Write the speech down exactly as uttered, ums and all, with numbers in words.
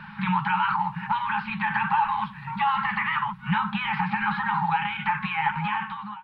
Último trabajo. Ahora sí te atrapamos. Ya te tenemos. No quieras hacernos una jugarreta, Pierre. Ya todo...